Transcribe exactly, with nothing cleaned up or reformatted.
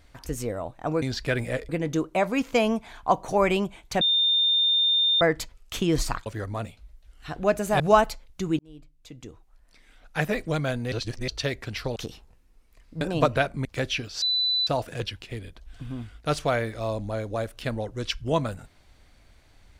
to zero. And we're getting a- going to do everything according to Robert Kiyosaki. Of your money. What does that, what do we need to do? I think women need to take control. Me. But that gets you self-educated. Mm-hmm. That's why uh, my wife Kim wrote Rich Woman.